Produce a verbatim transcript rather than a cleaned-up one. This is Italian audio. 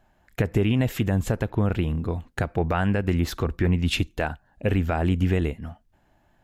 Caterina è fidanzata con Ringo, capobanda degli Scorpioni di Città, rivali di Veleno.